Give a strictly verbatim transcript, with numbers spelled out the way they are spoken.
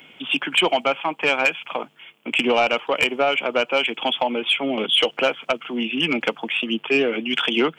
pisciculture en bassin terrestre. Donc il y aurait à la fois élevage, abattage et transformation euh, sur place à Plouisy, donc à proximité euh, du Trieux.